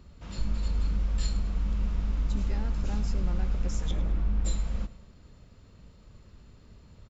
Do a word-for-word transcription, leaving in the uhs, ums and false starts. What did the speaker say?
чемпионат франции монако псж